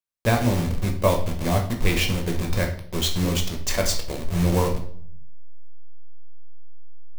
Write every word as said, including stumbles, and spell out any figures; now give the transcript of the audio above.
At that moment, he felt that the occupation of a detective was the most detestable in the world.